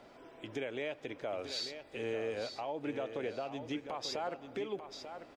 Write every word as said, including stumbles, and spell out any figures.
hidrelétricas, é, a obrigatoriedade de passar pelo